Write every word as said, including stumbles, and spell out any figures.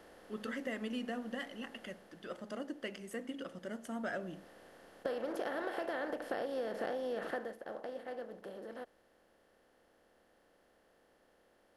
وتروحي تعملي ده وده. لا، كانت بتبقى فترات التجهيزات دي بتبقى فترات صعبة قوي. طيب انت اهم حاجة عندك في اي في اي حدث او اي حاجة بتجهزي لها